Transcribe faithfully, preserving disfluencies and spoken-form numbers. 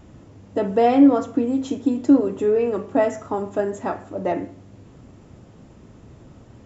the band was pretty cheeky too during a press conference held for them